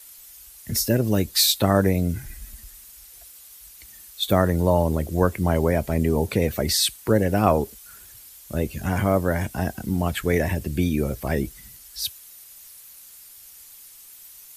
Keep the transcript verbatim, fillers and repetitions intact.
instead of like starting starting low and like working my way up, I knew, okay, if I spread it out, like however I, I, much weight I had to beat you, if I